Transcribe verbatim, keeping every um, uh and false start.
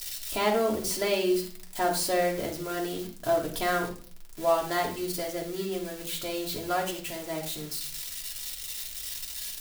Cattle and slaves have served as money of account while not used as a medium of exchange in larger transactions.